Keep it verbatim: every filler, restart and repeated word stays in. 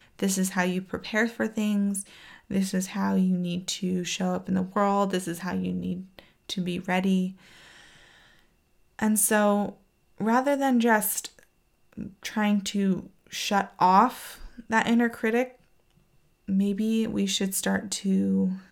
This is how you prepare for things. This is how you need to show up in the world. This is how you need to be ready. And so rather than just trying to shut off that inner critic, maybe we should start to